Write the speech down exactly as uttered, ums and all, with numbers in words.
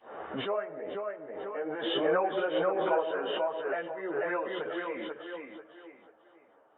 Join me, join me in this noble cause, and we will succeed.